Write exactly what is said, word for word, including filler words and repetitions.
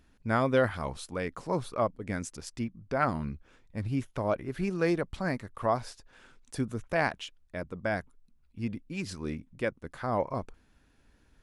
Now their house lay close up against a steep down, and he thought if he laid a plank across to the thatch at the back, he'd easily get the cow up.